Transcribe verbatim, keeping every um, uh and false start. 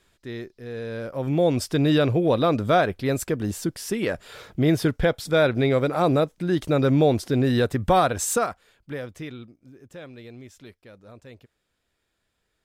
det, eh, av monsternian Haaland verkligen ska bli succé. Minns hur Peps värvning av en annat liknande monsternia till Barca blev till tämligen misslyckad. Han tänker